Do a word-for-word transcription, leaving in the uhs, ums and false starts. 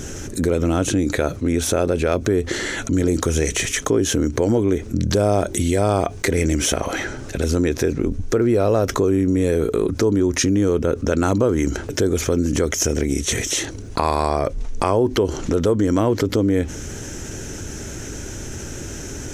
gradonačelnika Mir Sada Đape Milinko Zečić, koji su mi pomogli da ja krenem sa ovim. Razumijete, prvi alat koji mi je, to mi je učinio da, da nabavim, to je gospodin Đokica Dragičević. A auto, da dobijem auto, to mi je